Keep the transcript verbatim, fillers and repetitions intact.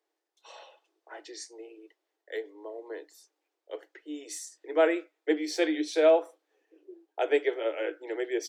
I just need a moment of peace. Anybody? Maybe you said it yourself. I think of, uh, you know, maybe a